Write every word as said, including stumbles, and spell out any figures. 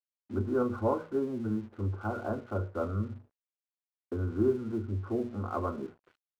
Mit Ihren Vorschlägen bin ich zum Teil einverstanden, in wesentlichen Punkten aber nicht.